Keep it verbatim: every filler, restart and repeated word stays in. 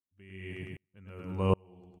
be in the low